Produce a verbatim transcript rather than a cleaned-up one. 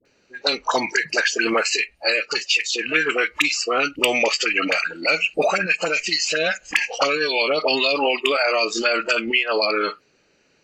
birden kompleksleştirilmesi hayata geçirilir ve kısmen bombasta gömerilir. Ukrayna tarafı ise paralel olarak onların olduğu arazilerde minaları